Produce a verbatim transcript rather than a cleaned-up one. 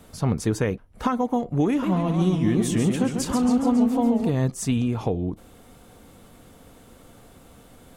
新聞消息：泰國國會下議院選出親軍方嘅自豪